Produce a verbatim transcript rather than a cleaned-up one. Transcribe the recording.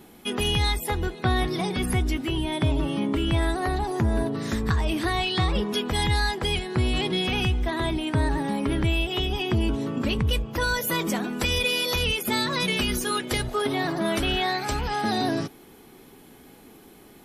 सब पार्लर सज दिया रहंदिया, हाय हाईलाइट करा दे मेरे काले वाल वे, वे कित्थों सजा तेरे लिए सारे सूट पुराने।